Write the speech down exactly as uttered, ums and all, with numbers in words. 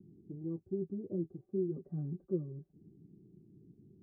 in your P D A to see your current goals.